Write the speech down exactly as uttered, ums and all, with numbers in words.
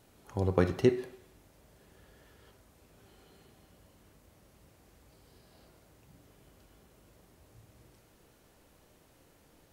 Followed by the tip.